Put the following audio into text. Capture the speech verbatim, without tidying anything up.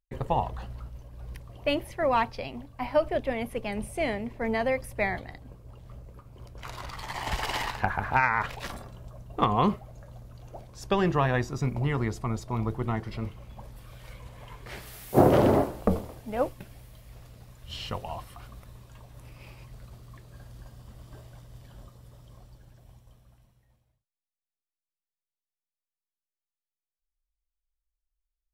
the fog. Thanks for watching. I hope you'll join us again soon for another experiment. Ha ha ha. Aw. Spilling dry ice isn't nearly as fun as spilling liquid nitrogen. Nope. Show off.